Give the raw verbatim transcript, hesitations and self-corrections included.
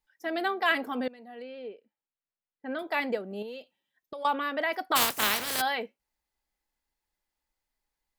ฉันไม่ต้องการ complimentary ฉันต้องการเดี๋ยวนี้ตัวมาไม่ได้ก็ต่อสายมาเลย